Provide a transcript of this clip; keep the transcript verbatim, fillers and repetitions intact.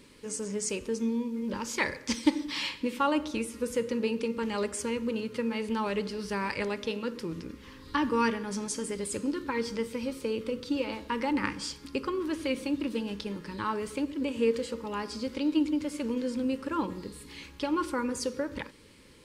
Essas receitas não dá certo. Me fala aqui se você também tem panela que só é bonita, mas na hora de usar ela queima tudo. Agora nós vamos fazer a segunda parte dessa receita, que é a ganache. E como vocês sempre veem aqui no canal, eu sempre derreto o chocolate de trinta em trinta segundos no micro-ondas, que é uma forma super prática.